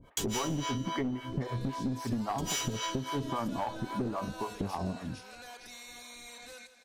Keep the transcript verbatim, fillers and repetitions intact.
Wir wollen diese zugänglichen Kenntnisse für die Nahverkehrsbusse, sondern auch für die Landbusse haben.